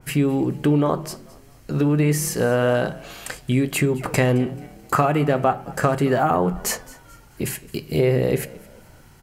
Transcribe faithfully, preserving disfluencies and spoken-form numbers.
If you do not do this, uh, YouTube can cut it about cut it out if if